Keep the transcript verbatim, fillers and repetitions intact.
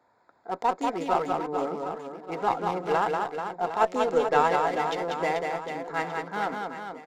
A party without evil, without new blood, a party will die a natural death in time to come.